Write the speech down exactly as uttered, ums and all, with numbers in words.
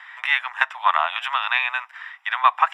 정기예금 해두거나 요즘은 은행에는 이른바